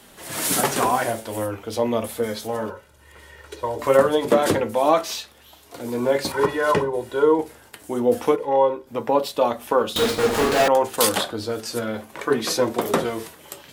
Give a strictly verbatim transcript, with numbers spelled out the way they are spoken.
That's how I have to learn, because I'm not a fast learner. So I'll put everything back in a box, and the next video we will do, we will put on the buttstock first. So we'll put that on first, because that's uh, pretty simple to do.